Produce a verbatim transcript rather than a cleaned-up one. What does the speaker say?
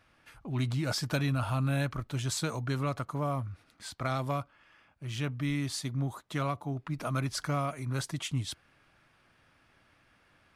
U lidí asi tady na Hané, protože se objevila taková zpráva, že by Sigmu chtěla koupit americká investiční